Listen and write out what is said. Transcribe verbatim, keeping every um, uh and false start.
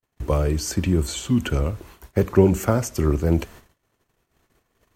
by city of Suta had grown faster than